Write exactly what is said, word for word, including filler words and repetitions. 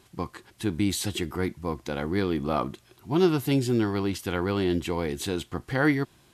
book to be such a great book that I really loved. One of the things in the release that I really enjoy, it says, prepare your